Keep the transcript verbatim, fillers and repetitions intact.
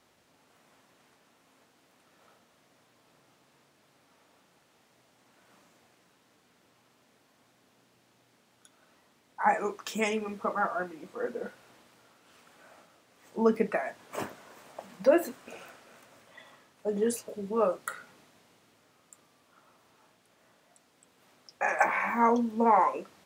I can't even put my arm any further. Look at that. Does I just look at how long